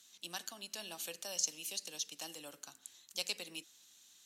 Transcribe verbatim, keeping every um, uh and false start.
y marca un hito en la oferta de servicios del Hospital de Lorca, ya que permite